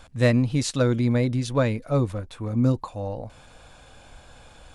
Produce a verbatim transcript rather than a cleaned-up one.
Then he slowly made his way over to a milk hall.